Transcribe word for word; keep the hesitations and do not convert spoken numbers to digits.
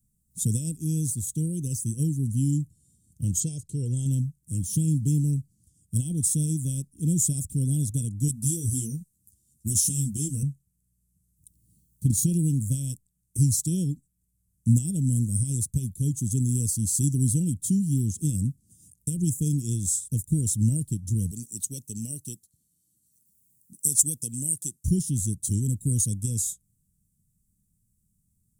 So that is the story. That's the overview on South Carolina and Shane Beamer. And I would say that, you know, South Carolina's got a good deal here with Shane Beamer, considering that he's still not among the highest paid coaches in the S E C, though he's only two years in. Everything is, of course, market driven. It's what the market, it's what the market pushes it to. And of course, I guess